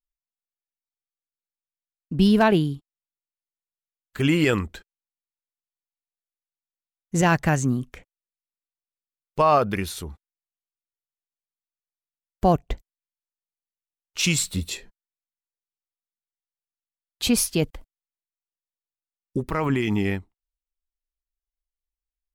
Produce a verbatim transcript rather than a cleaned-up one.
Bývalý. Клиент. Zákazník. По адресу. Pod. Чистить. Čistit. Управление.